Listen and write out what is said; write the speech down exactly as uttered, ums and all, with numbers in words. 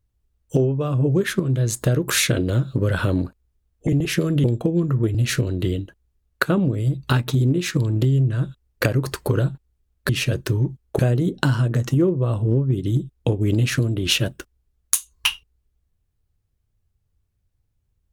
Obubaaho bw'eshonda zitarikushushana buri hamwe. Bwine eshonda kwonka obundi bwine eshonda ina. Kamwe akiine eshonda ina karikutukura ishatu kari ahagati y'obubaaho bubiri obwine eshonda ishatu.